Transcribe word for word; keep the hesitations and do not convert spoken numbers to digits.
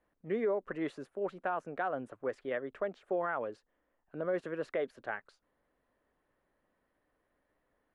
New York produces forty thousand gallons of whiskey every twenty-four hours, and the most of it escapes the tax.